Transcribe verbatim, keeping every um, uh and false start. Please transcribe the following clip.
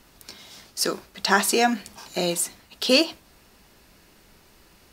So potassium is a K,